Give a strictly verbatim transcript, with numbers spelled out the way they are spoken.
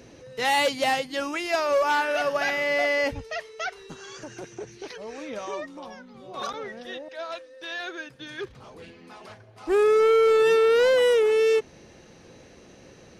Yeah, yeah, you we all are away. Oh, we all. Oh, God damn it, dude.